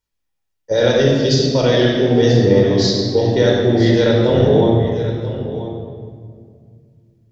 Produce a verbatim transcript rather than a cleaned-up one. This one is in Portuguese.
Era difícil para ele comer menos, porque a comida era tão boa.